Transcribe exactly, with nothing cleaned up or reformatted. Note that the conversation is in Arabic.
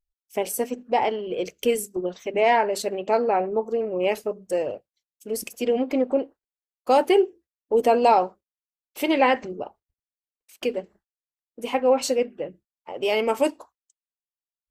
فلسفة بقى ال- الكذب والخداع علشان يطلع المجرم وياخد آه، فلوس كتير، وممكن يكون قاتل ويطلعه. فين العدل بقى في كده؟ دي حاجة وحشة جدا. يعني المفروض